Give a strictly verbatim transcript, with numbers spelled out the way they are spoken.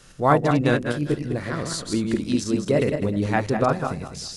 Why did you not keep it in the house where you could easily get it when you had to buy things?